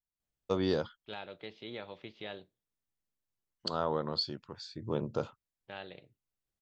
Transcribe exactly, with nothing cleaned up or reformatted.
todavía. Claro que sí, ya es oficial. Ah, bueno, sí, pues sí cuenta. Dale.